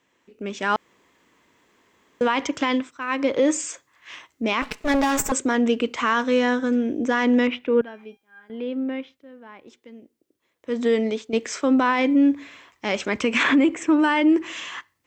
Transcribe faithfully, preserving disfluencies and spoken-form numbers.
mich auch. Die zweite kleine Frage ist, merkt man das, dass man Vegetarierin sein möchte oder vegan leben möchte? Weil ich bin persönlich nichts von beiden. Äh, ich meinte gar nichts von beiden.